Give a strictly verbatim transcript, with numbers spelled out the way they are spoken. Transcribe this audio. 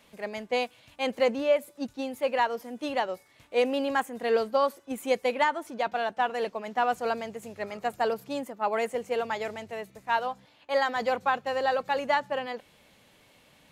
Incremente entre diez y quince grados centígrados, eh, mínimas entre los dos y siete grados, y ya para la tarde le comentaba solamente se incrementa hasta los quince, favorece el cielo mayormente despejado en la mayor parte de la localidad, pero en el